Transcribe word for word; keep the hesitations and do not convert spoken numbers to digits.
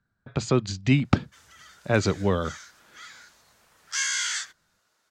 episodes deep, as it were.